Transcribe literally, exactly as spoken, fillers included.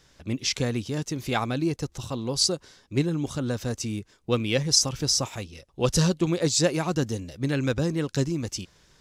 من إشكاليات في عملية التخلص من المخلفات ومياه الصرف الصحي وتهدم أجزاء عدد من المباني القديمة